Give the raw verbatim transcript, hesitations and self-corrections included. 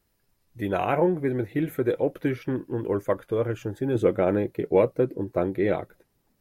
Die Nahrung wird mit Hilfe der optischen und olfaktorischen Sinnesorgane geortet und dann gejagt.